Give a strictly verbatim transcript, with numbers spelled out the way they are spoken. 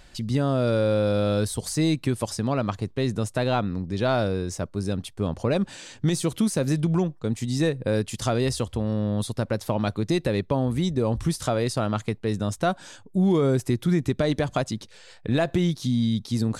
aussi bien euh, sourcé que forcément la marketplace d'Instagram. Donc déjà, euh, ça posait un petit peu un problème. Mais surtout, ça faisait doublon, comme tu disais. Euh, tu travaillais sur, ton, sur ta plateforme à côté, tu n'avais pas envie de en plus travailler sur la marketplace d'Insta où euh, c'était, tout n'était pas hyper pratique. L'A P I qui, qu'ils ont créé